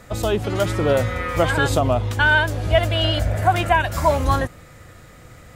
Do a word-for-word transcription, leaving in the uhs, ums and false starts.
I'll say for the rest of the rest um, of the summer. Um, going to be probably down at Cornwall.